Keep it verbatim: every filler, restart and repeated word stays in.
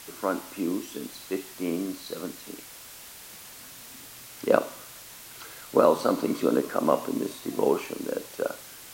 the front pew since fifteen seventeen. Yep. Well, something's going to come up in this devotion that uh,